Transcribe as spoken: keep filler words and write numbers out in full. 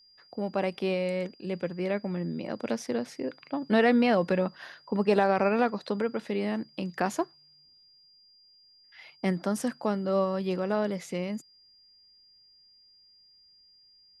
como para que le perdiera como el miedo, por así decirlo. No era el miedo, pero como que le agarrara la costumbre preferida en casa. Entonces, cuando llegó la adolescencia,